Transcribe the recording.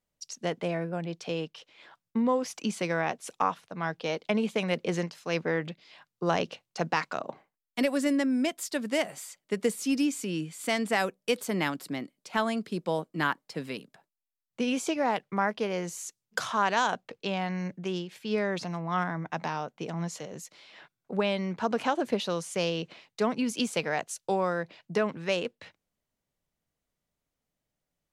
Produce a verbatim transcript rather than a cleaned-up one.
that they are going to take most e-cigarettes off the market, anything that isn't flavored like tobacco. And it was in the midst of this that the C D C sends out its announcement telling people not to vape. The e-cigarette market is caught up in the fears and alarm about the illnesses. When public health officials say, don't use e-cigarettes or don't vape,